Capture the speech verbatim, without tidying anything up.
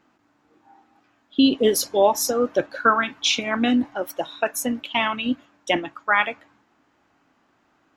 He is also the current chairman of the Hudson County Democratic